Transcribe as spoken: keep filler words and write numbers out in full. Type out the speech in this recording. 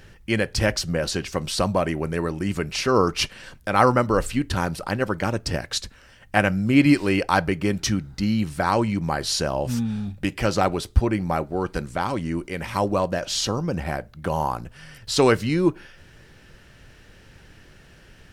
in a text message from somebody when they were leaving church. And I remember a few times I never got a text. And immediately I begin to devalue myself mm. because I was putting my worth and value in how well that sermon had gone. So if you